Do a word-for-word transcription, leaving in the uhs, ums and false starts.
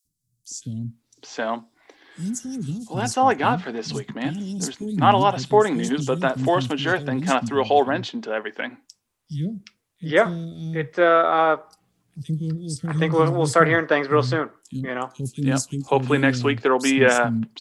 So, so that's all, well, that's all I got for this week, man. There's not a lot of sporting news, but that force majeure thing kind of threw a whole wrench into everything. Yeah. Yeah. It, uh, uh, I think we'll, we'll, I think we'll, we'll start hearing things real soon, you know? Yeah. Hopefully next week there will be uh,